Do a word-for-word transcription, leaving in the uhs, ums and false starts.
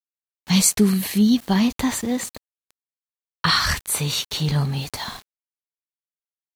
Weißt du, wie weit das ist? achtzig Kilometer.